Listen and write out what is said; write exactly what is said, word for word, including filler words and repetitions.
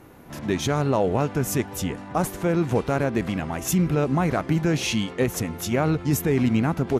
deja la o altă secție. Astfel, votarea devine mai simplă, mai rapidă și, esențial, este eliminată